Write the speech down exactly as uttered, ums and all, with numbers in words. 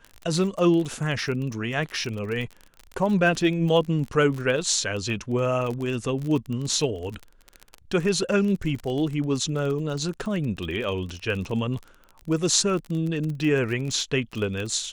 as an old-fashioned reactionary, combating modern progress, as it were, with a wooden sword. To his own people he was known as a kindly old gentleman, with a certain endearing stateliness